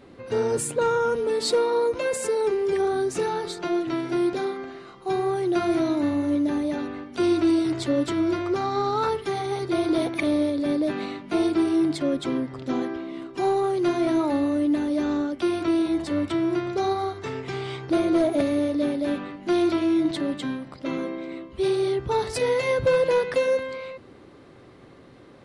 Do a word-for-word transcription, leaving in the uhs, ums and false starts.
Islanmış olmasın gözyaşlarıyla, oynaya oynaya gelin çocuklar, el ele el ele verin çocuklar, oynaya oynaya gelin çocuklar, el ele el ele verin çocuklar, bir bahçe bırakın